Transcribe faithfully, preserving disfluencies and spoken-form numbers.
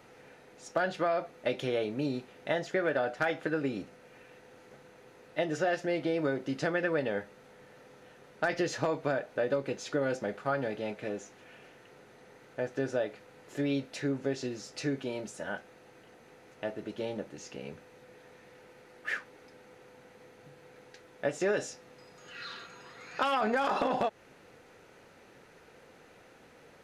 SpongeBob, aka me, and Squidward are tied for the lead. And this last mini game will determine the winner. I just hope that I don't get Squidward as my partner again, because there's like three two versus two games at, at the beginning of this game. Whew. Let's do this. Oh no!